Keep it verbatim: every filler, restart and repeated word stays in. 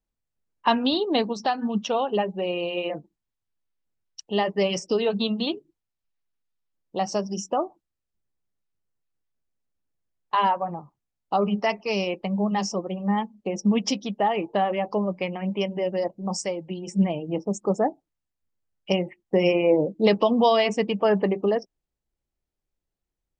A mí me gustan mucho las de las de Estudio Ghibli. ¿Las has visto? Ah, bueno, ahorita que tengo una sobrina que es muy chiquita y todavía como que no entiende ver, no sé, Disney y esas cosas, este, le pongo ese tipo de películas